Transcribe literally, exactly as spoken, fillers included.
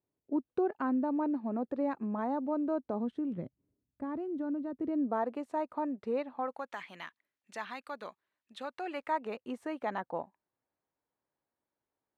ᱩᱛᱛᱚᱨ ᱟᱱᱫᱟᱢᱟᱱ ᱦᱚᱱᱚᱛ ᱨᱮᱭᱟᱜ ᱢᱟᱭᱟᱵᱚᱱᱫᱚᱨ ᱛᱚᱦᱚᱥᱤᱞ ᱨᱮ ᱠᱟᱨᱮᱱ ᱡᱚᱱᱚᱡᱟᱹᱛᱤ ᱨᱮᱱ ᱵᱟᱨᱜᱮᱥᱟᱭ ᱠᱷᱚᱱ ᱰᱷᱮᱨ ᱦᱚᱲ ᱠᱚ ᱛᱟᱦᱮᱸᱱᱟ, ᱡᱟᱦᱟᱸᱭ ᱠᱚᱫᱚ ᱡᱷᱚᱛᱚ ᱞᱮᱠᱟᱜᱮ ᱤᱥᱟᱹᱭ ᱠᱟᱱᱟ ᱠᱚ ᱾